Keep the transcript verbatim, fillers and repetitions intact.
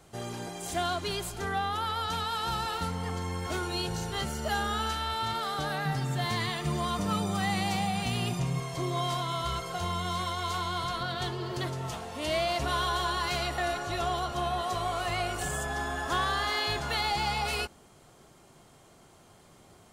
So be strong, reach the stars and walk away, walk on. If I heard your voice, I beg.